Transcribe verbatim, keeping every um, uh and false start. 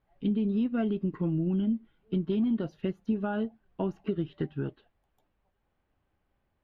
in den jeweiligen Kommunen, in denen das Festival ausgerichtet wird.